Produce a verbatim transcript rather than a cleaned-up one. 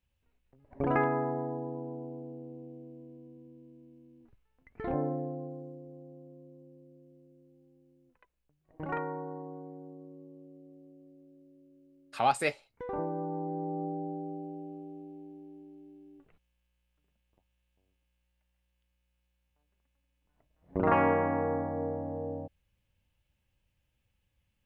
為替